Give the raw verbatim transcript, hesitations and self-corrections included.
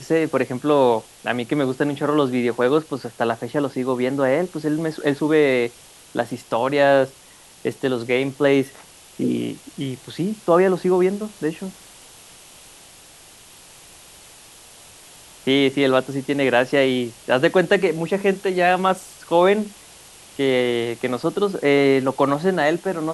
ese, por ejemplo, a mí que me gustan un chorro los videojuegos, pues hasta la fecha lo sigo viendo a él, pues él, me, él sube las historias, este, los gameplays, y, y pues sí, todavía lo sigo viendo, de hecho. Sí, sí, el vato sí tiene gracia y te das de cuenta que mucha gente ya más joven que, que nosotros eh, lo conocen a él, pero no